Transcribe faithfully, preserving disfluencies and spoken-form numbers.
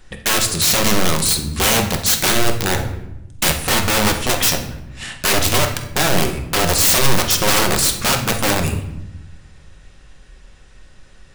It goes to someone else who grabbed the scarlet letter, a fatal reflection, and yet only by the sun which now was spread before me.